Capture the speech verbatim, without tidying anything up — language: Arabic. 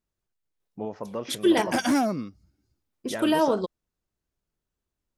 ما بفضلش مش كلها مش يعني كلها والله